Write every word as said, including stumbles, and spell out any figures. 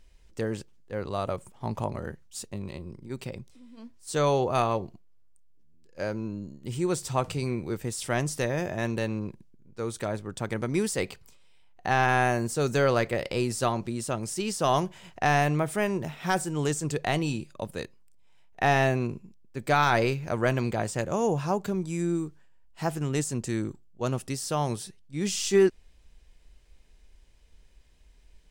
there's there are a lot of Hong Kongers in, in U K. Mm-hmm. So uh, um, he was talking with his friends there, and then those guys were talking about music. And so they're like a A song, B song, C song. And my friend hasn't listened to any of it. And the guy, a random guy, said, oh, how come you haven't listened to one of these songs? You should